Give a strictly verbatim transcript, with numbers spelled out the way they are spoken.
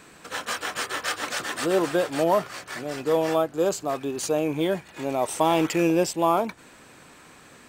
a little bit more, and then going like this, and I'll do the same here, and then I'll fine tune this line.